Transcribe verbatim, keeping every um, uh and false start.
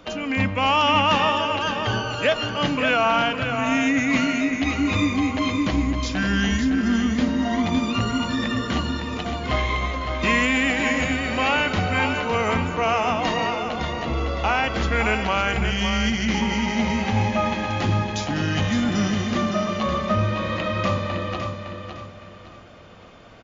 To me bow, yet humbly I plead to you. If my friends were a crowd, I'd turn in my knee to you.